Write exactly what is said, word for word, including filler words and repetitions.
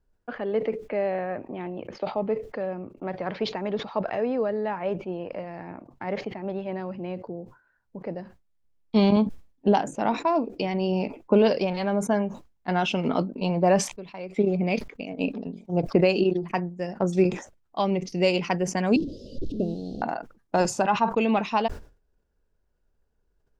خلتك آه، يعني صحابك آه، ما تعرفيش تعملي صحاب قوي، ولا عادي آه، عرفتي تعملي هنا وهناك و... وكده؟ مم. لا الصراحة يعني كل يعني أنا مثلا أنا عشان أض- يعني درست طول حياتي هناك، يعني من من ابتدائي لحد قصدي اه من ابتدائي لحد ثانوي. ف- فالصراحة في كل مرحلة